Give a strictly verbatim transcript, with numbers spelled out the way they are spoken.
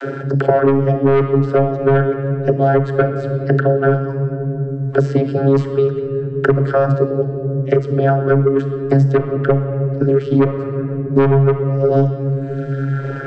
The party and made themselves known at my expense and torment. But seeking you speak, but constantly, its male members instantly took to their heels, leaving them alone.